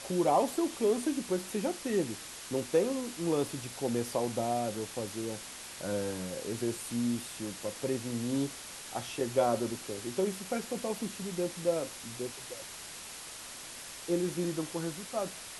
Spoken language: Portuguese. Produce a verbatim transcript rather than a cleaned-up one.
curar o seu câncer depois que você já teve. Não tem um, um lance de comer saudável, fazer é, exercício para prevenir a chegada do câncer. Então isso faz total sentido dentro da, dentro da... Eles lidam com o resultado.